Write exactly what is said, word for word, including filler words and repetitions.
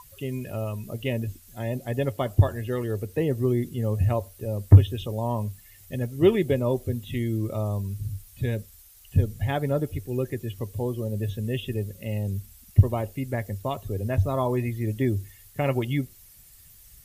um, again, I identified partners earlier, but they have really, you know, helped uh, push this along, and have really been open to um, to to having other people look at this proposal and this initiative and provide feedback and thought to it. And that's not always easy to do. Kind of what you